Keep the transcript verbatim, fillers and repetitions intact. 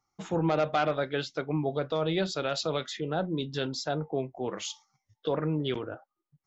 formarà part d'aquesta convocatòria serà seleccionat mitjançant concurs, torn lliure.